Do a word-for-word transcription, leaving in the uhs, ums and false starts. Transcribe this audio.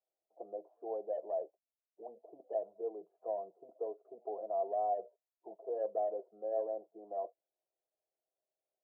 to make sure that, like, we keep that village strong, keep those people in our lives who care about us, male and female.